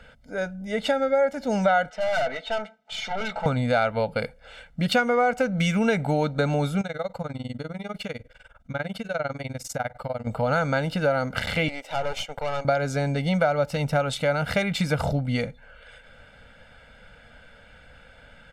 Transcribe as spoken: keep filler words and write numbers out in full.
یکم ببرتت اونورتر، یکم شل کنی، در واقع یکم ببرتت بیرون گود، به موضوع نگاه کنی، ببینی اوکی منی که دارم این سگ کار میکنم، منی که دارم خیلی تلاش میکنم برای زندگیم و البته این تلاش کردن خیلی چیز خوبیه،